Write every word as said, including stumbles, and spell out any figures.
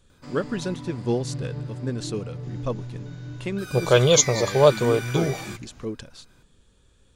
Representative Volstead of Minnesota, Republican, came the Ну, конечно, захватывает дух.